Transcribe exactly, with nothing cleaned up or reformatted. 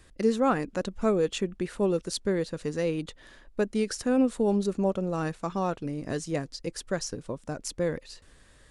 It is right that a poet should be full of the spirit of his age, but the external forms of modern life are hardly, as yet, expressive of that spirit.